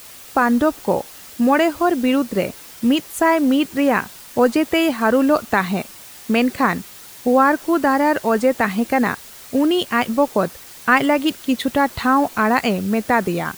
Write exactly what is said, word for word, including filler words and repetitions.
ᱯᱟᱱᱰᱚᱵ ᱠᱚ ᱢᱚᱬᱮ ᱦᱚᱲ ᱵᱤᱨᱩᱫᱽ ᱨᱮ ᱢᱤᱫᱥᱟᱭ ᱢᱤᱫ ᱨᱮᱭᱟᱜ ᱚᱡᱮᱛᱮᱭ ᱦᱟᱨᱩᱞᱚᱜ ᱛᱟᱦᱮᱸ, ᱢᱮᱱᱠᱷᱟᱱ ᱳᱭᱟᱨᱠᱩᱫᱟᱨᱟᱨ ᱚᱡᱮ ᱛᱟᱦᱮᱸ ᱠᱟᱱᱟ ᱩᱱᱤ ᱟᱡ ᱵᱚᱠᱚᱛ ᱟᱡ ᱞᱟᱹᱜᱤᱫ ᱠᱤᱪᱷᱩᱴᱟ ᱴᱷᱟᱣ ᱟᱲᱟᱜ ᱮ ᱢᱮᱛᱟ ᱫᱮᱭᱟ ᱾